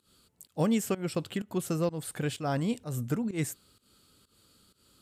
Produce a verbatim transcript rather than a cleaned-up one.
oni są już od kilku sezonów skreślani, a z drugiej strony